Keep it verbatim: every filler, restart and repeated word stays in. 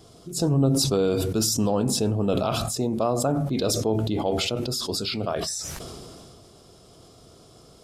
vierzehnhundertzwölf bis neunzehnhundertachtzehn war Sankt Petersburg die Hauptstadt des Russischen Reichs.